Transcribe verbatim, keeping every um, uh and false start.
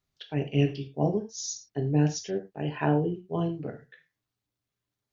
by Andy Wallace and mastered by Howie Weinberg.